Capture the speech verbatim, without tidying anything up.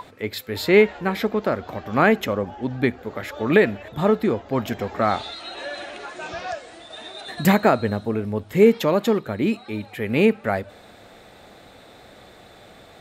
এক্সপ্রেসে নাশকতার ঘটনায় চরম উদ্বেগ প্রকাশ করলেন ভারতীয় পর্যটকরা। ঢাকা বেনাপোলের মধ্যে চলাচলকারী এই ট্রেনে প্রায়